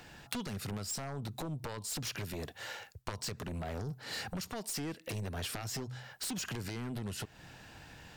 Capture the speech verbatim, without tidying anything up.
toda a informação de como pode subscrever. Pode ser por e-mail, mas pode ser, ainda mais fácil, subscrevendo no seu...